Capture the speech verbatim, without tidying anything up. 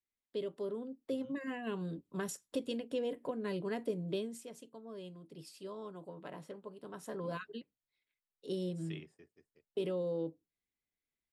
pero por un tema mm, más que tiene que ver con alguna tendencia así como de nutrición o como para ser un poquito más Mm, saludable. em, sí, sí, sí, sí. pero,